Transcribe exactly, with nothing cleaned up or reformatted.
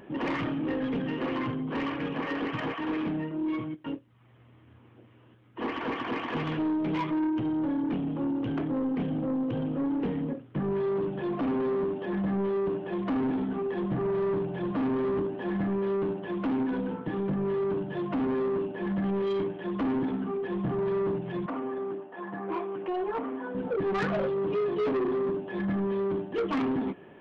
Why do you? You got